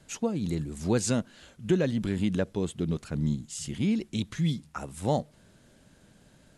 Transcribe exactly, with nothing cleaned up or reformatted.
Soit il est le voisin de la librairie de la Poste de notre ami Cyril, et puis avant